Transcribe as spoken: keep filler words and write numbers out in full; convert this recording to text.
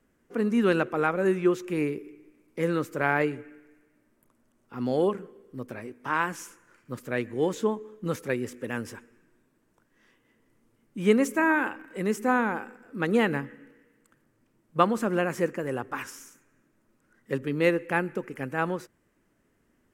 aprendido en la palabra de Dios que Él nos trae amor, nos trae paz, nos trae gozo, nos trae esperanza. Y en esta, en esta mañana vamos a hablar acerca de la paz. El primer canto que cantamos